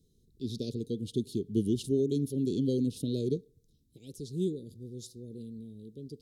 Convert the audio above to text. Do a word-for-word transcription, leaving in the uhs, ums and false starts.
Is het eigenlijk ook een stukje bewustwording van de inwoners van Leiden? Ja, het is heel erg bewustwording. Uh, je bent ook